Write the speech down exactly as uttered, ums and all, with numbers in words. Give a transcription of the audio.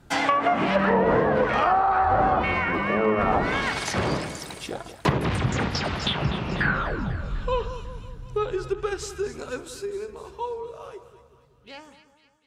Oh, that is the best thing I've seen in my whole life. Yeah.